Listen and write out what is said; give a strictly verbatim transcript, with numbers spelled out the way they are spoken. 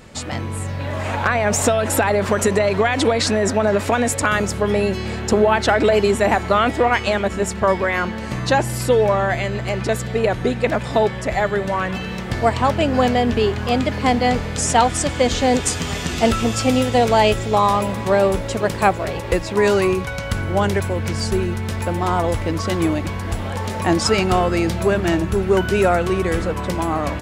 I am so excited for today. Graduation is one of the funnest times for me to watch our ladies that have gone through our Amethyst program just soar and, and just be a beacon of hope to everyone. We're helping women be independent, self-sufficient, and continue their lifelong road to recovery. It's really wonderful to see the model continuing and seeing all these women who will be our leaders of tomorrow.